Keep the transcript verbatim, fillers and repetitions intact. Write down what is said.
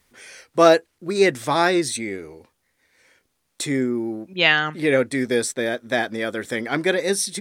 But we advise you to, yeah. you know, do this, that, that, and the other thing. I'm going to institute